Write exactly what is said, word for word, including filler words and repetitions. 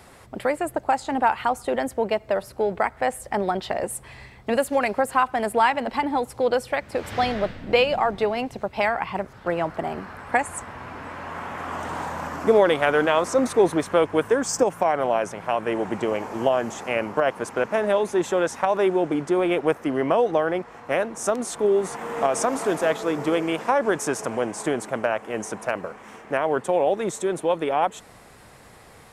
Which raises the question about how students will get their school breakfast and lunches. Now this morning, Chris Hoffman is live in the Penn Hills School District to explain what they are doing to prepare ahead of reopening. Chris? Good morning, Heather. Now, some schools we spoke with, they're still finalizing how they will be doing lunch and breakfast. But at Penn Hills, they showed us how they will be doing it with the remote learning, and some schools, uh, some students actually doing the hybrid system when students come back in September. Now, we're told all these students will have the option